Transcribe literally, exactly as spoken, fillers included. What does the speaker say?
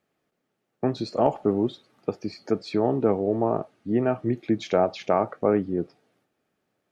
Uns ist auch bewusst, dass die Situation der Roma je nach Mitgliedstaat stark variiert.